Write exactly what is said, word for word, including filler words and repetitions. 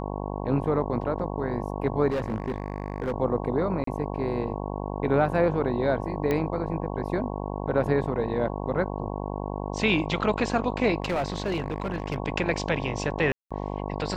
en un solo contrato, pues, ¿qué podría sentir? Pero por lo que veo me dice que, que lo has sabido sobrellevar, ¿sí? De vez en cuando sientes presión, pero has sabido sobrellevar, ¿correcto? Sí, yo creo que es algo que, que va sucediendo con el tiempo y que la experiencia te da. Entonces